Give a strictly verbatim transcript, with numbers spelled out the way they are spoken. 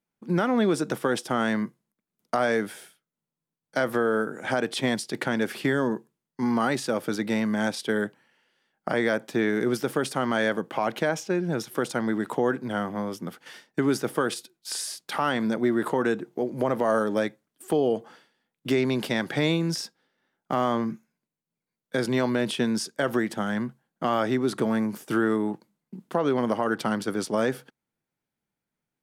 not only was it the first time I've ever had a chance to kind of hear myself as a game master, I got to, it was the first time I ever podcasted. It was the first time we recorded. No, it wasn't. The, it was the first time that we recorded one of our like full gaming campaigns. Um, as Neil mentions every time, uh, he was going through probably one of the harder times of his life.